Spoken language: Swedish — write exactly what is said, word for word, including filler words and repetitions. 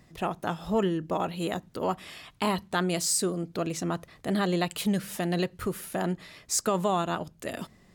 prata hållbarhet och äta mer sunt och liksom att den här lilla knuffen eller puffen ska vara åt